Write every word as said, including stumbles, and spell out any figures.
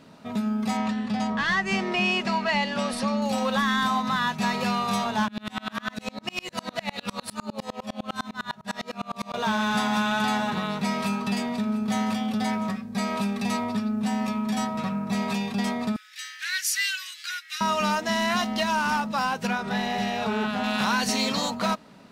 Ah, dimmi dov'è l'usula, oh mataiola. Ah, dimmi dov'è l'usula, mataiola. Asi Luca Paola ne aggia padra meu, asi Luca